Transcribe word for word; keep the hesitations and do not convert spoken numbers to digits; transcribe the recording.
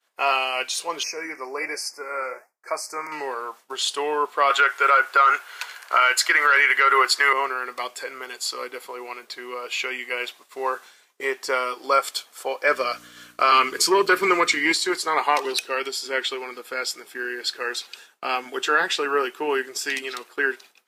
I uh, just wanted to show you the latest uh, custom or restore project that I've done. Uh, it's getting ready to go to its new owner in about ten minutes, so I definitely wanted to uh, show you guys before it uh, left forever. Um, it's a little different than what you're used to. It's not a Hot Wheels car. This is actually one of the Fast and the Furious cars, um, which are actually really cool. You can see, you know, clear